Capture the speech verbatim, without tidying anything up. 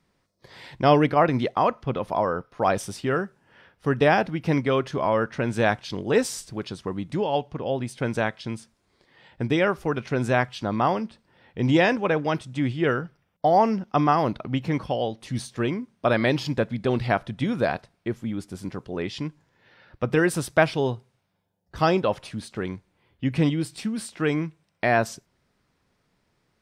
Now, regarding the output of our prices here, for that, we can go to our transaction list, which is where we do output all these transactions. And there, for the transaction amount, in the end, what I want to do here, on amount, we can call toString, but I mentioned that we don't have to do that if we use this interpolation. But there is a special kind of toString. You can use toString as